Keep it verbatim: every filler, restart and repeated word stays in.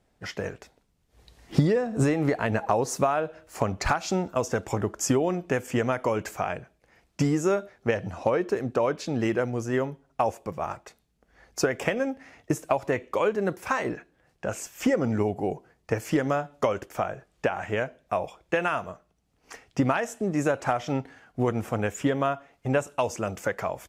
erstellt. Hier sehen wir eine Auswahl von Taschen aus der Produktion der Firma Goldpfeil. Diese werden heute im Deutschen Ledermuseum aufbewahrt. Zu erkennen ist auch der goldene Pfeil, das Firmenlogo der Firma Goldpfeil, daher auch der Name. Die meisten dieser Taschen wurden von der Firma in das Ausland verkauft.